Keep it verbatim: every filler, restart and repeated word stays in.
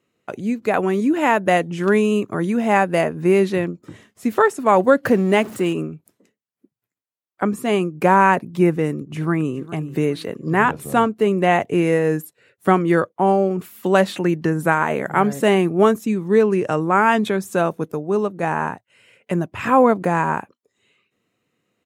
you've got, when you have that dream or you have that vision, see, first of all, we're connecting, I'm saying God-given dream and vision, not That's something right. that is from your own fleshly desire. Right. I'm saying once you really aligned yourself with the will of God and the power of God,